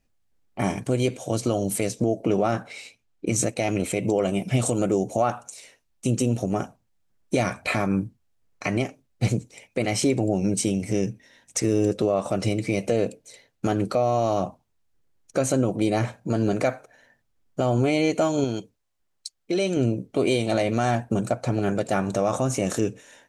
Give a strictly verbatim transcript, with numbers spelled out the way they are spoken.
อ่าเพื่อที่จะโพสต์ลง Facebook หรือว่า Instagram หรือ Facebook อะไรเงี้ยให้คนมาดูเพราะว่าจริงๆผมอะอยากทำอันเนี้ยเป็นเป็นอาชีพของผมจริงๆคือคือตัวคอนเทนต์ครีเอเตอร์มันก็ก็สนุกดีนะมันเหมือนกับเราไม่ได้ต้องเร่งตัวเองอะไรมากเหมือนกับทำงานประจำแต่ว่าข้อเสียคือ